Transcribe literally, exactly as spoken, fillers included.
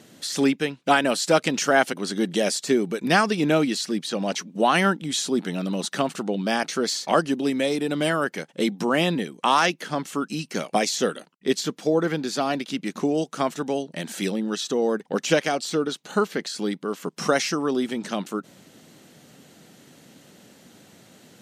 Sleeping? I know, stuck in traffic was a good guess too, but now that you know you sleep so much, why aren't you sleeping on the most comfortable mattress arguably made in America? A brand new iComfort Eco by Serta. It's supportive and designed to keep you cool, comfortable, and feeling restored. Or check out Serta's Perfect Sleeper for pressure-relieving comfort